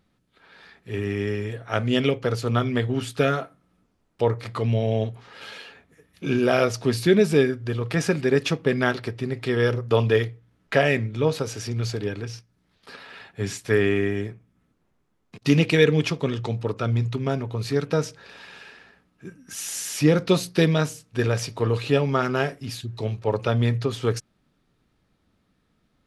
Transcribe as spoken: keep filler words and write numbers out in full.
Eh, a mí en lo personal me gusta porque como las cuestiones de, de lo que es el derecho penal que tiene que ver donde caen los asesinos seriales, este, tiene que ver mucho con el comportamiento humano, con ciertas, ciertos temas de la psicología humana y su comportamiento, su